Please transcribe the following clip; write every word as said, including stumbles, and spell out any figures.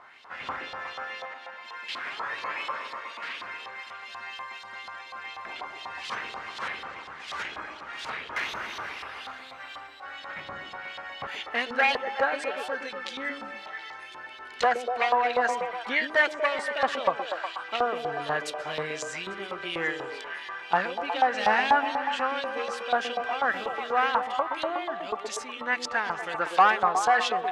And that does it for the Gear Death Blow, I guess, Gear Death Blow special of Let's Play Xenogears. I hope you guys have enjoyed this special part. Hope you laughed. Hope you learned. Hope to see you next time for the final session.